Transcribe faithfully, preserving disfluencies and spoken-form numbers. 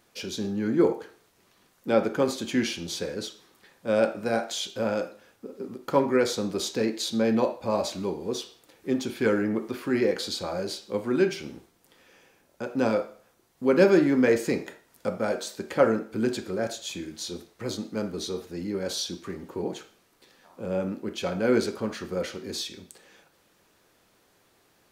in New York. Now, the Constitution says uh, that uh, Congress and the states may not pass laws interfering with the free exercise of religion. Uh, now, whatever you may think about the current political attitudes of present members of the U S Supreme Court, um, which I know is a controversial issue,